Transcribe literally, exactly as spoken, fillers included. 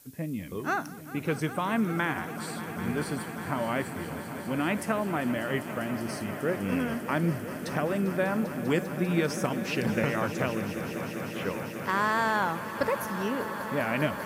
opinion. Oh. Because if I'm Max, and this is how I feel, when I tell my married friends a secret, mm. I'm telling them with the assumption they are telling them. Sure. Oh, but that's you. Yeah, I know.